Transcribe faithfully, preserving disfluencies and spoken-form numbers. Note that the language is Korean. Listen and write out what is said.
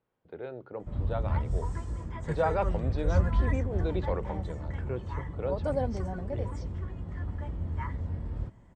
들은 그런 부자가 아니고 부자가 검증한 피비분들이 저를 검증한. 그렇죠. 그런 어떤 사람들이 사는 게 됐지.